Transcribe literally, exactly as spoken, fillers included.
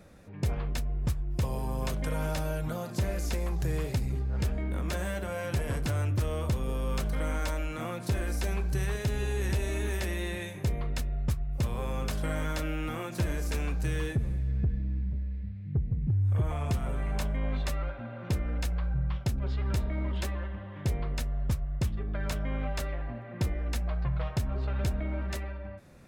Otra noche sin ti, no me duele tanto. Otra noche sin ti, otra noche sin ti. Oh.